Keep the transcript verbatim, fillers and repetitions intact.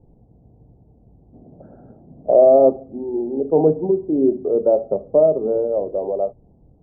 په مجموع کې دا سفر او دا ملاقات